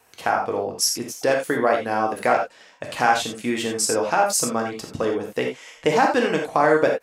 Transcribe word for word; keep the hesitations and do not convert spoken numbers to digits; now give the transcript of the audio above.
capital. It's it's debt free right now. They've got a cash infusion, so they'll have some money to play with. They they have been an acquirer, but